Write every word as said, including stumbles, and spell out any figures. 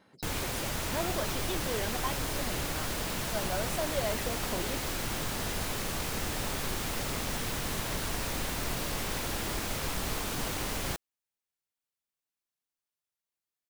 那如果是印度人和巴基斯坦人呢，可能相对来说口音。